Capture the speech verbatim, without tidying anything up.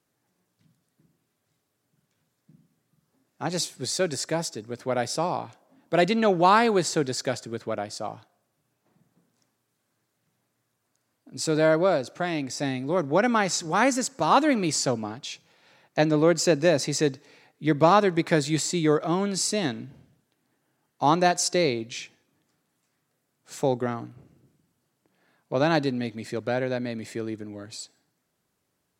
I just was so disgusted with what I saw. But I didn't know why I was so disgusted with what I saw. And so there I was praying, saying, Lord, what am I, why is this bothering me so much? And the Lord said this. He said, you're bothered because you see your own sin on that stage full grown. Well, then that didn't make me feel better. That made me feel even worse.